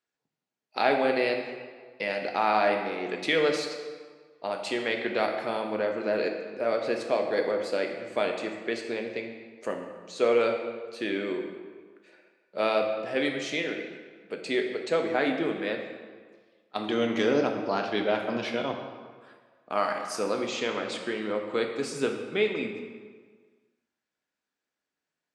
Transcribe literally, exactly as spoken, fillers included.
I went in and I made a tier list on tiermaker dot com, whatever that it, that website's called. Great website. You can find a tier for basically anything from soda to uh, heavy machinery. But tier, but Toby, how you doing, man? I'm doing good. I'm glad to be back on the show. All right, so let me share my screen real quick. This is a mainly